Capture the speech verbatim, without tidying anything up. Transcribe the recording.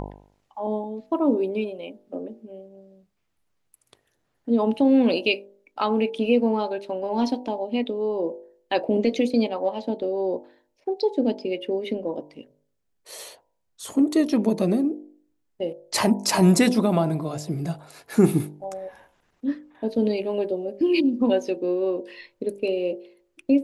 어, 서로 윈윈이네, 그러면. 음. 아니, 엄청 이게 아무리 기계공학을 전공하셨다고 해도, 아니, 공대 출신이라고 하셔도 손재주가 되게 좋으신 것 같아요. 손재주보다는 네. 잔, 잔재주가 많은 것 같습니다. 어, 아, 저는 이런 걸 너무 흥미로워가지고, 이렇게